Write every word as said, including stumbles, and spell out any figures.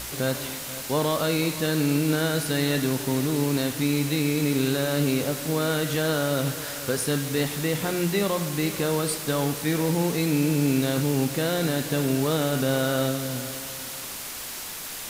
ورأيت الناس يدخلون في دين الله أفواجا فسبح بحمد ربك واستغفره إنه كان توابا.